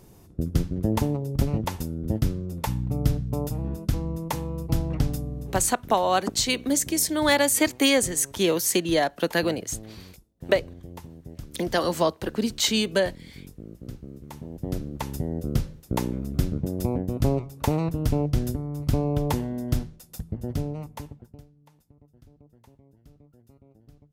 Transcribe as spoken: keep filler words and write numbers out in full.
Passaporte, mas que isso não era certezas que eu seria a protagonista. Bem, então eu volto para Curitiba.